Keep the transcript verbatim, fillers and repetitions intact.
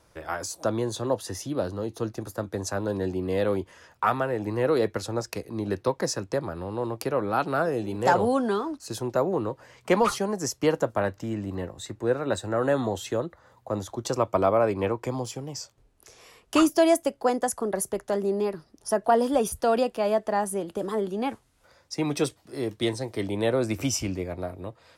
también son obsesivas, ¿no? Y todo el tiempo están pensando en el dinero y aman el dinero, y hay personas que ni le toques el tema, ¿no? No, no quiero hablar nada del dinero. Tabú, ¿no? Es un tabú, ¿no? ¿Qué emociones despierta para ti el dinero? Si pudieras relacionar una emoción cuando escuchas la palabra dinero, ¿qué emoción es? ¿Qué historias te cuentas con respecto al dinero? O sea, ¿cuál es la historia que hay atrás del tema del dinero? Sí, muchos eh, piensan que el dinero es difícil de ganar, ¿no?